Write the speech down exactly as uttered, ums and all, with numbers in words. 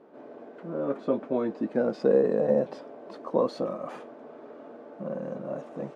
Well, at some point you kind of say, eh, it's, it's close enough. And I think